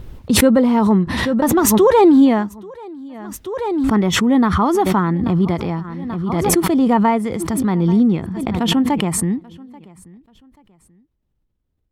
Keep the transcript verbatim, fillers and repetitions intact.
Ich wirbel herum. Was machst du denn hier? Von der Schule nach Hause fahren, erwidert er. Zufälligerweise ist das meine Linie. Etwa schon vergessen?